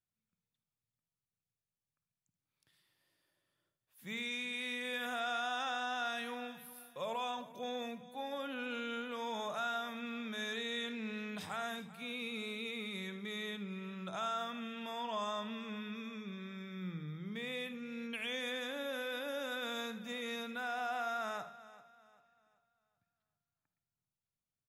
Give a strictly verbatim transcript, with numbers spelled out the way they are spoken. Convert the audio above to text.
فيها يفرق كل أمر حكيم أمرا من عندنا